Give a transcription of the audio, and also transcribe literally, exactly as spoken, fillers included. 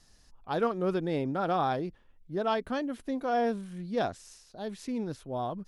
I don't know the name, not I, yet I kind of think I've, yes, I've seen the swab.